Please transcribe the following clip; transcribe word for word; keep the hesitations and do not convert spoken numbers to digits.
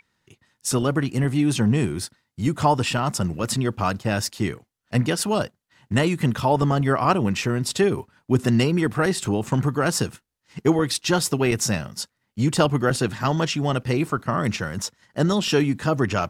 Celebrity interviews or news, you call the shots on what's in your podcast queue. And guess what? Now you can call them on your auto insurance too, with the Name Your Price tool from Progressive. It works just the way it sounds. You tell Progressive how much you want to pay for car insurance, and they'll show you coverage options